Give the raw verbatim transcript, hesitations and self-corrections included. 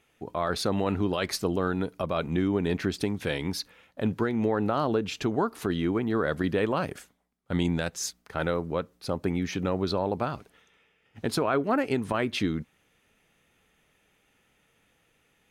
are someone who likes to learn about new and interesting things and bring more knowledge to work for you in your everyday life. I mean, that's kind of what Something You Should Know is all about. And so I want to invite you